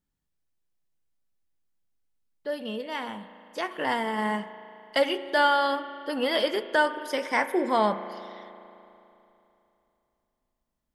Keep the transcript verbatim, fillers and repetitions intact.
Tôi nghĩ là chắc là editor, tôi nghĩ là editor cũng sẽ khá phù hợp.